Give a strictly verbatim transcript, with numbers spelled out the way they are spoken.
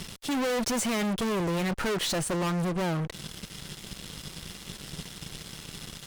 He waved his hand gaily and approached us along the road.